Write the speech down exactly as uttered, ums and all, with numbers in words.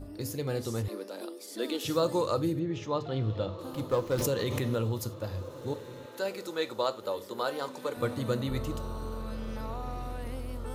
इसलिए मैंने तुम्हें नहीं बताया। लेकिन शिवा को अभी भी विश्वास नहीं होता कि प्रोफेसर एक क्रिमिनल हो सकता है। वो कहता है कि तुम एक बात बताओ, तुम्हारी आंखों पर पट्टी बंधी हुई थी